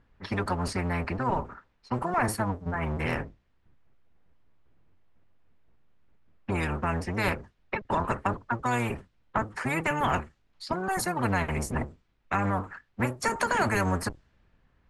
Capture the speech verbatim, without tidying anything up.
昼かもしれないけど、そこまで寒くないんで、っていう感じで、結構赤赤赤い、あ、冬でもあそんなに寒くないですね。あの、めっちゃ暖かいわけでももちろん